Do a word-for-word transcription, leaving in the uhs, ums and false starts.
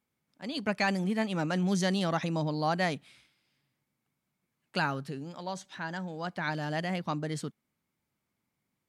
อันนี้อีกประการหนึ่งที่ท่านอิหม่ามอัลมุซานีเราะฮิมะฮุลลอฮ์ได้กล่าวถึงอัลเลาะห์ซุบฮานะฮูวะตะอาลาและได้ให้ความบริสุทธิ์